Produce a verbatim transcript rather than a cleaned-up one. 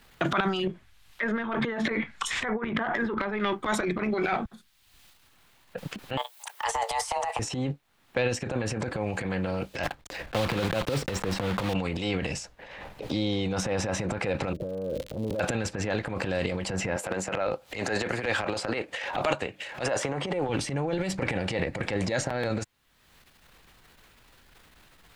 Para mí es mejor que ella esté segurita en su casa y no pueda salir por ningún lado. No, o sea, yo siento que sí, pero es que también siento que como que menos, como que los gatos este, son como muy libres. Y no sé, o sea, siento que de pronto a mi gato en especial como que le daría mucha ansiedad estar encerrado. Entonces yo prefiero dejarlo salir. Aparte, o sea, si no quiere, si no vuelves, porque no quiere, porque él ya sabe dónde